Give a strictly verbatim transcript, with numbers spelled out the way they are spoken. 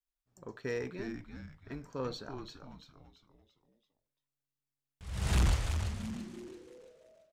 OK again, and close out.